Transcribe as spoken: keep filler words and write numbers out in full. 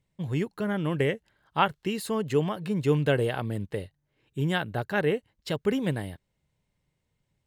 ᱦᱩᱭᱩᱜ ᱠᱟᱱᱟ ᱱᱚᱸᱰᱮ ᱟᱨ ᱛᱤᱥ ᱦᱚᱸ ᱡᱚᱢᱟᱜ ᱜᱤᱧ ᱡᱚᱢ ᱫᱟᱲᱮᱭᱟᱜᱼᱟ ᱢᱮᱱᱛᱮ ᱾ ᱤᱧᱟᱜ ᱫᱟᱠᱟ ᱨᱮ ᱪᱟᱹᱯᱲᱤ ᱢᱮᱱᱟᱭᱟ ᱾